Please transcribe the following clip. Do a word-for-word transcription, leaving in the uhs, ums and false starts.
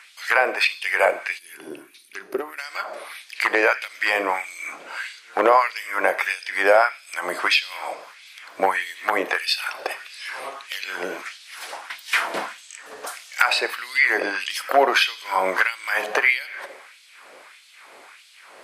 grandes integrantes del, del programa, que le da también un, un orden y una creatividad, a mi juicio, muy, muy interesante. Él hace fluir el discurso con gran maestría,